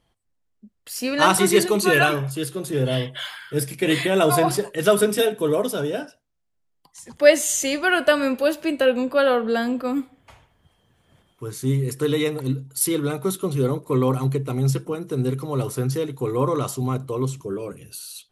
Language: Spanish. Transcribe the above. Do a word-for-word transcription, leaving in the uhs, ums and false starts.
Sí, Ah, sí, blanco sí sí es es un color. considerado, sí es considerado. Es que creí que era la No. ausencia, es la ausencia del color, ¿sabías? Pues sí, pero también puedes pintar con color blanco. Pues sí, estoy leyendo. El- sí, el blanco es considerado un color, aunque también se puede entender como la ausencia del color o la suma de todos los colores.